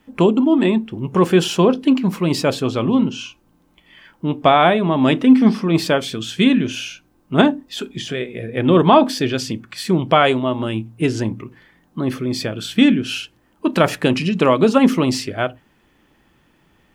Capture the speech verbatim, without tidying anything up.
Todo momento. Um professor tem que influenciar seus alunos. Um pai, uma mãe tem que influenciar seus filhos. Não é? Isso, isso é, é normal que seja assim, porque se um pai, uma mãe, exemplo, não influenciar os filhos, o traficante de drogas vai influenciar.